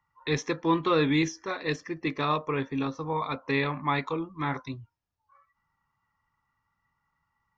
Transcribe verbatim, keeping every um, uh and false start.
Este punto de vista es criticado por el filósofo ateo Michael Martin.